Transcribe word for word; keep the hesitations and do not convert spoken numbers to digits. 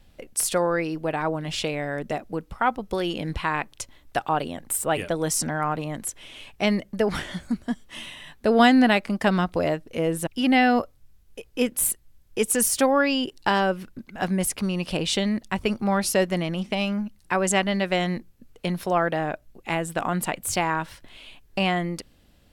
story would I want to share that would probably impact the audience, like yeah. the listener audience? And the the one that I can come up with is, you know, it's it's a story of of miscommunication, I think, more so than anything. I was at an event in Florida as the on-site staff, and